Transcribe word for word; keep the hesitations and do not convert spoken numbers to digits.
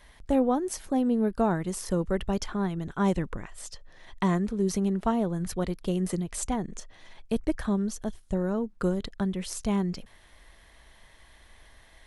Their once flaming regard is sobered by time in either breast, and losing in violence what it gains in extent, it becomes a thorough good understanding.